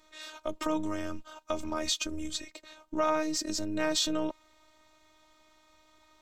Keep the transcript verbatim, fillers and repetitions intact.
a program of Maestro Music. Rise is a national